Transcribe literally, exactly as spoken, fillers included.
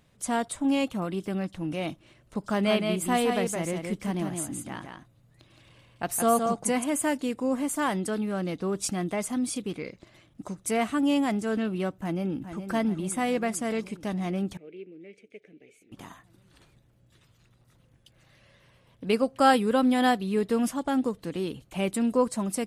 차 총의 결의 등을 통해 북한의 미사일, 미사일 발사를 규탄해왔습니다. 앞서 국제해사기구 해사안전위원회도 지난달 삼십일일 국제항행안전을 위협하는 북한 미사일 발사를 규탄하는 결의문을 채택한 바 있습니다. 미국과 유럽연합 이유 등 서방국들이 대중국 정책